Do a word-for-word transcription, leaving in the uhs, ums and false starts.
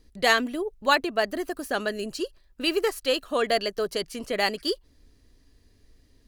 డ్యాంలు, వాటి భద్రతకు సంబంధించి వివిధ స్టేక్ హోల్డర్లతో చర్చించడానికి